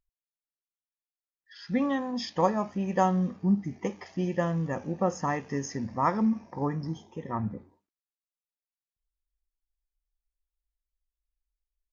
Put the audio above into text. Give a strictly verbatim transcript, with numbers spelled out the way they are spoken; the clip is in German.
Schwingen, Steuerfedern und die Deckfedern der Oberseite sind warm bräunlich gerandet.